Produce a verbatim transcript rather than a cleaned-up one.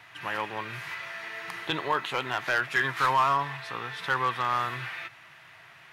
My old one didn't work, so I didn't have faster steering for a while. So this turbo's on.